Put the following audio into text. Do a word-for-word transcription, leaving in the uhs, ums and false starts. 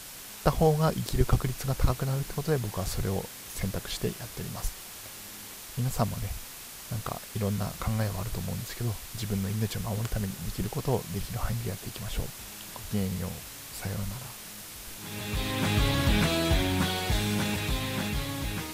た方が生きる確率が高くなるってことで、僕はそれを選択してやっております。皆さんもね、なんかいろんな考えはあると思うんですけど、自分の命を守るためにできることをできる範囲でやっていきましょう。ごきげんよう。さようなら。